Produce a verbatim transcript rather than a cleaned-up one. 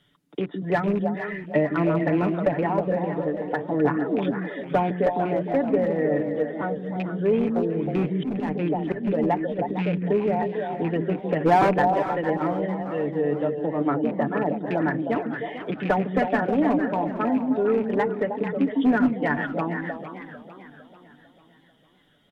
étudiante euh, en enseignement supérieur de, de, de façon large. Donc, on essaie de, de sensibiliser aux défis de la réussite, de l'accessibilité aux études supérieures, de la persévérance, de, de, de, pour augmenter évidemment la diplomation. Et puis donc, cette année, on se concentre sur l'accessibilité financière. Donc,